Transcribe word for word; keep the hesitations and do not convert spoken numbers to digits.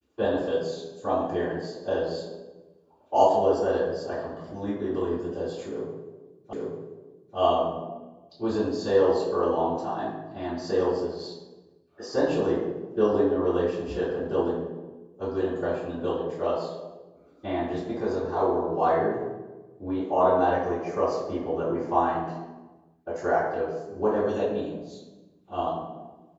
benefits from appearance. As awful as that is, I completely believe that that's true. True. Um, was in sales for a long time, and sales is essentially building the relationship and building a good impression and building trust. And just because of how we're wired, we automatically trust people that we find attractive, whatever that means. Um,